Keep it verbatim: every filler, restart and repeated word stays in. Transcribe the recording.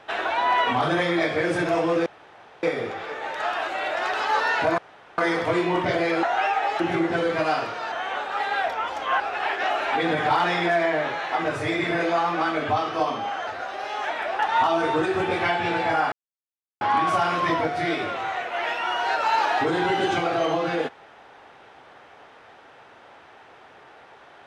மதுரையில பேசுகிற போது பொலிமூட்டங்களை விட்டிருக்கிறார். இன்று காலையில அந்த செய்திகள் எல்லாம் நாங்கள் பார்த்தோம். அவர் குறிப்பிட்டு காட்டியிருக்கிறார். மின்சாரத்தை பற்றி குறிப்பிட்டு சொல்லுகிற போது